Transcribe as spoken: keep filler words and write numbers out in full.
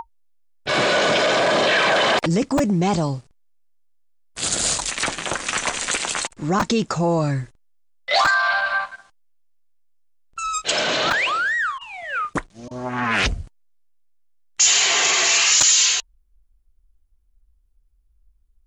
Liquid metal. Rocky core.